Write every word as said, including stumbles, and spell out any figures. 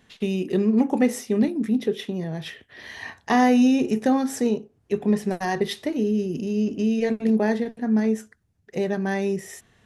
que eu no comecinho, nem vinte eu tinha, eu acho. Aí, então assim, eu comecei na área de T I e, e a linguagem era mais, era mais